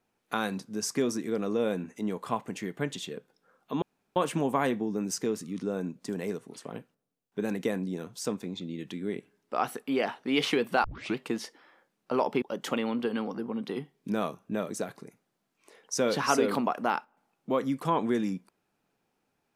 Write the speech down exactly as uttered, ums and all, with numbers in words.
and the skills that you're going to learn in your carpentry apprenticeship are much more valuable than the skills that you'd learn doing A-levels, right? But then again, you know, some things you need a degree. But I th yeah, the issue with that is a lot of people at twenty-one don't know what they want to do. No, no, exactly. So, so how so, do we combat that? Well, you can't really